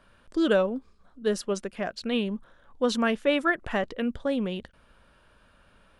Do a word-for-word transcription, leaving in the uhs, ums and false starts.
Pluto, this was the cat's name, was my favorite pet and playmate.